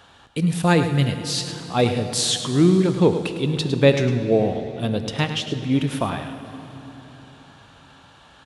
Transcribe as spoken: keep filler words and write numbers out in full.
In five minutes, I had screwed a hook into the bedroom wall and attached the beautifier.